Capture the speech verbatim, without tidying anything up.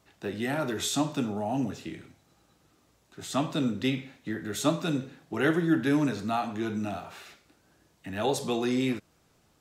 that, yeah, there's something wrong with you. There's something deep, you're, there's something, whatever you're doing is not good enough. And Ellis believed